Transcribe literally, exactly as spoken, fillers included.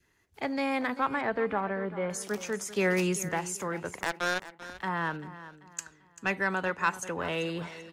And then I got my other daughter this Richard Scarry's Best Storybook Ever. Um, my grandmother passed away